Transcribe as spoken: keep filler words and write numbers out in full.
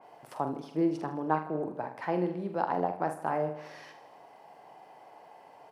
von Ich will nicht nach Monaco über Keine Liebe, I Like My Style.